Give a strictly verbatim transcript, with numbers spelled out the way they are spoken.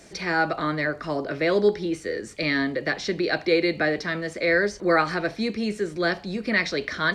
tab on there called available pieces, and that should be updated by the time this airs, where I'll have a few pieces left. You can actually contact